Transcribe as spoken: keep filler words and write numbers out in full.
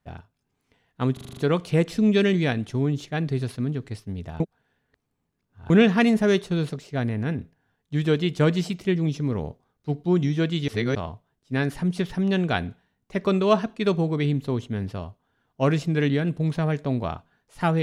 아무쪼록 재충전을 위한 좋은 시간 되셨으면 좋겠습니다. 오늘 한인사회 초대석 시간에는 뉴저지 저지시티를 중심으로 북부 뉴저지 지역에서 지난 삼십삼 년간 태권도와 합기도 보급에 힘써오시면서 어르신들을 위한 봉사활동과 사회